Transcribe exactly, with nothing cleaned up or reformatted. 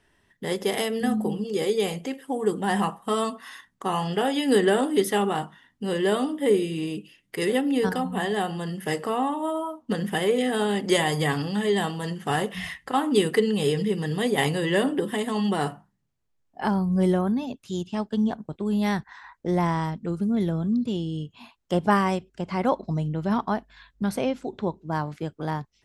để trẻ em Ừ. nó cũng dễ dàng tiếp thu được bài học hơn. Còn đối với người lớn thì sao bà? Người lớn thì kiểu giống như Ờ. có phải là mình phải có mình phải ờ, già dặn hay là mình phải có nhiều kinh nghiệm thì mình mới dạy người lớn được hay không bà? Ờ, người lớn ấy thì theo kinh nghiệm của tôi nha, là đối với người lớn thì cái vai cái thái độ của mình đối với họ ấy nó sẽ phụ thuộc vào việc là